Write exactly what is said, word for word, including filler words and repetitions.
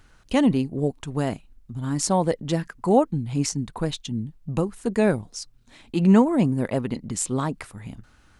Kennedy walked away, but I saw that Jack Gordon hastened to question both the girls, ignoring their evident dislike for him.